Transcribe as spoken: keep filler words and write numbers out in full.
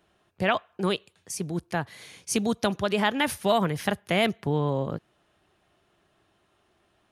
Però noi si butta, si butta un po' di carne al fuoco nel frattempo.